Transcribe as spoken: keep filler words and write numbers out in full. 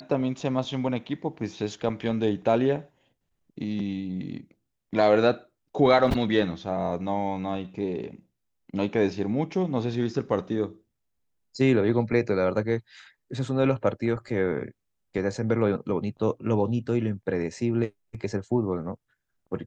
también se me hace un buen equipo, pues es campeón de Italia y la verdad jugaron muy bien, o sea, no, no hay que, no hay que decir mucho. No sé si viste el partido. Sí, lo vi completo. La verdad que ese es uno de los partidos que, que te hacen ver lo, lo bonito, lo bonito y lo impredecible que es el fútbol, ¿no?